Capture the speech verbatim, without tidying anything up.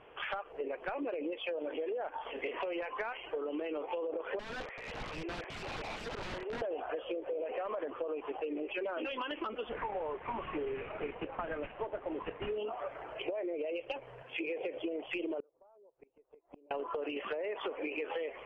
de la cámara y eso es la realidad. Estoy acá, por lo menos todos los jueves, y no hay del presidente de la cámara en todo lo que estoy mencionando. No hay manejo, entonces cómo, cómo se, se pagan las cosas, cómo se piden. Bueno, y ahí está. Fíjese quién firma los pagos, fíjese quién autoriza eso, fíjese